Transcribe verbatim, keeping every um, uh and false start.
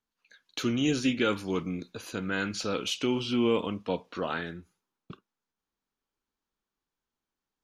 Turniersieger wurden Samantha Stosur und Bob Bryan.